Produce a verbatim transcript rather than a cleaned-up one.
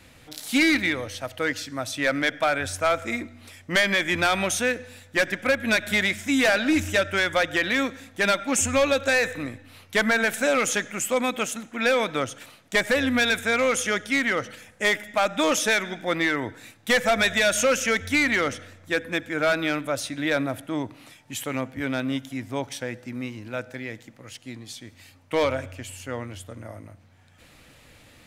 Κύριος, αυτό έχει σημασία, με παρεστάθη, με ενεδυνάμωσε, γιατί πρέπει να κηρυχθεί η αλήθεια του Ευαγγελίου και να ακούσουν όλα τα έθνη. Και με ελευθέρωσε εκ του στόματος του λέοντος, και θέλει με ελευθερώσει ο Κύριος εκ παντός έργου πονηρού, και θα με διασώσει ο Κύριος για την επειράνιον βασιλείαν αυτού, εις τον οποίον ανήκει η δόξα, η τιμή, η λατρεία και η προσκύνηση, τώρα και στους αιώνες των αιώνων.